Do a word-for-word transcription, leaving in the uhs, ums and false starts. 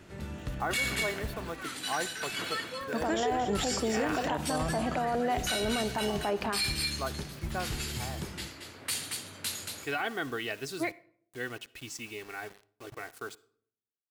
I remember playing this on like an iPod. ครั้งแรกใช้ชีสก็ตักน้ำใส่ให้ร้อนและใส่น้ำมันตามลงไปค่ะ Like twenty ten. Because I remember, yeah, this was very much a P C game when I like when I first